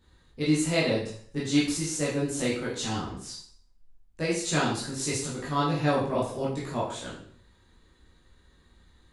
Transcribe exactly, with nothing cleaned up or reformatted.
It is headed the Gypsy's Seven Secret Charms. These charms consist of a kind of hell broth or decoction.